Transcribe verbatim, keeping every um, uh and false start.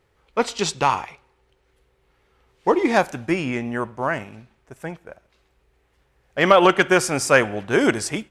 Let's just die. Where do you have to be in your brain to think that? And you might look at this and say, well, dude, is he